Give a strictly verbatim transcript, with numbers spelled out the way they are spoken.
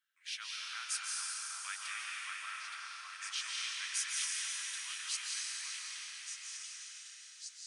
Shall advance by day and by night, and it shall be vexation to understand my ways.